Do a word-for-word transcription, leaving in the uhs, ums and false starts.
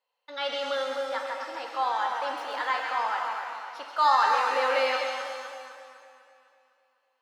ยังไงดีมึงมึงอยากตัดที่ไหนก่อนธีมสีอะไรก่อนคิดก่อนเร็วเร็วเร็ว